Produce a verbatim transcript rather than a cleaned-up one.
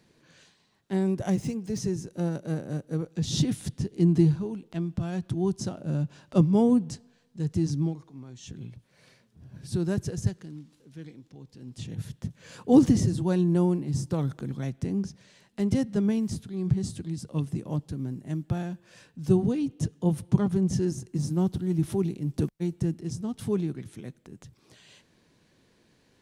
And I think this is a, a, a shift in the whole empire towards a, a mode that is more commercial. So that's a second very important shift. All this is well-known historical writings, and yet the mainstream histories of the Ottoman Empire, the weight of provinces is not really fully integrated, is not fully reflected.